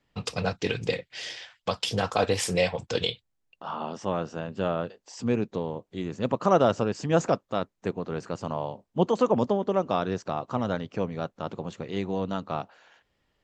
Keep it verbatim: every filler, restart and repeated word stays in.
なんとかなってるんで、まあ、気長ですね、本当に。ああ、そうなんですね。じゃあ、住めるといいですね。やっぱカナダ、それ住みやすかったってことですか？その、もと、それかもともとなんかあれですか？カナダに興味があったとか、もしくは英語なんか